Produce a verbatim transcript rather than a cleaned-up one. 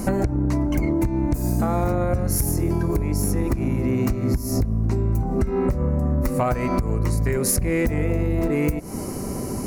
Ah, se tu me seguires, farei todos teus quereres.